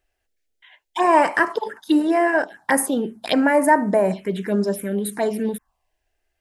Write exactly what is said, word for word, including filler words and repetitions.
É, a Turquia, assim, é mais aberta, digamos assim, é um dos países